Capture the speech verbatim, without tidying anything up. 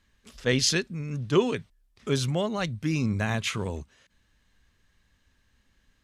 face it and do it. It was more like being natural.